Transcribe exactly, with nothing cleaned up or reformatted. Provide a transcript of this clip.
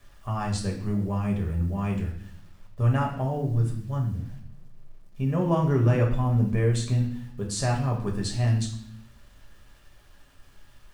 eyes that grew wider and wider, though not all with wonder. He no longer lay upon the bearskin, but sat up with his hands